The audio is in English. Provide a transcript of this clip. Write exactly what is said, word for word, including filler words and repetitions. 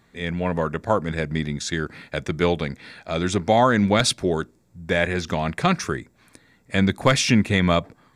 in one of our department head meetings here at the building. Uh, there's a bar in Westport that has gone country. And the question came up,